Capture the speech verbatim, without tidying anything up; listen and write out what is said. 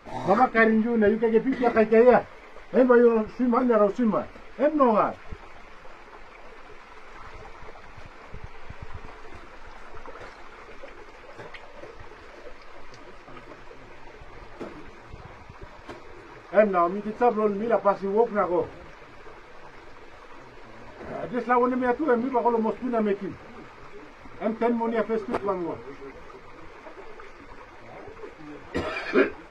Mama karinjuna yuka ke piki ya kakaya. Emba yo sima anda ra sima. Emno ga. Emna mi ti tablo mi la pasi wok na go. Des la woni mi atu mi ba ko lo moskuna mekin. Em ten moni a festu lango.